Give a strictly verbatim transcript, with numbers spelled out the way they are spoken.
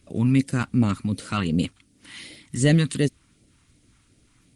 UNMIK-a Mahmud Halimi. Zemljotres